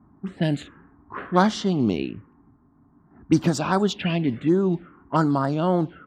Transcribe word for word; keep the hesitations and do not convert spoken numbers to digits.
sense crushing me because I was trying to do on my own